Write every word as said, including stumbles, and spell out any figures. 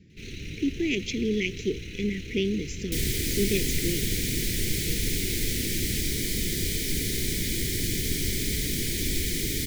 People actually like it and are playing the song, so that's great.